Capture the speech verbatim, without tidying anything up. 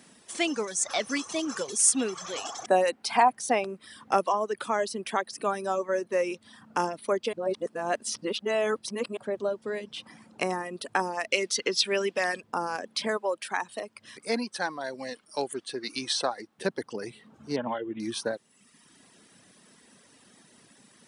fingers, everything goes smoothly. The taxing of all the cars and trucks going over the uh, Fort Jackson Cridlow Bridge, and uh, it's it's really been uh, terrible traffic. Anytime I went over to the east side, typically, you know, I would use that